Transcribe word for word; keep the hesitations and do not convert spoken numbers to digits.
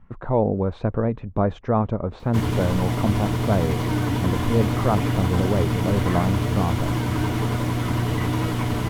of coal were separated by strata of sandstone or compact clay and appeared crushed under the weight of overlying strata.